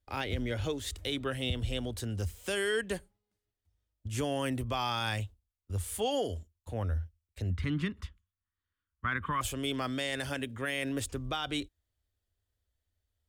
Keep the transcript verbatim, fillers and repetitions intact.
I am your host, Abraham Hamilton the third, joined by the full corner contingent. Right across from me, my man, one hundred grand, Mister Bobby